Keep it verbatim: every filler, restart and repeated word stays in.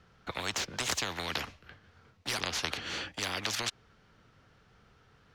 ooit dichter worden. Ja, las ik. Ja, dat was